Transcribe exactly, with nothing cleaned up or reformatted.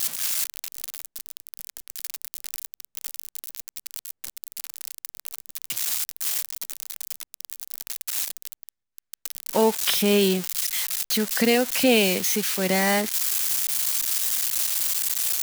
Ok, yo creo que si fuera